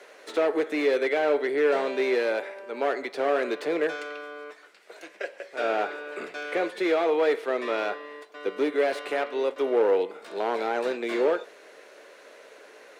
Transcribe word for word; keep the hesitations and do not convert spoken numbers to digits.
Start with the uh, the guy over here on the uh, the Martin guitar and the tuner. Uh, comes to you all the way from uh, the bluegrass capital of the world, Long Island, New York.